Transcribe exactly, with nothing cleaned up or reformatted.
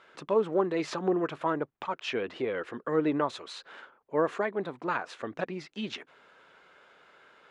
Suppose one day someone were to find a potsherd here from early Knossos, or a fragment of glass from Pepys, Egypt.